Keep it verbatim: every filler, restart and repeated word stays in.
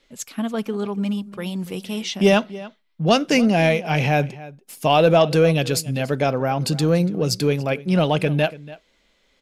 It's kind of like a little mini brain vacation. Yeah. Yeah. One thing I, I had thought about doing, I just never got around to doing, was doing like, you know, like a net